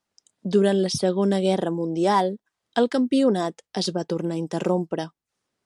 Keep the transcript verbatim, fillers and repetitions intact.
Durant la Segona Guerra Mundial, el campionat es va tornar a interrompre.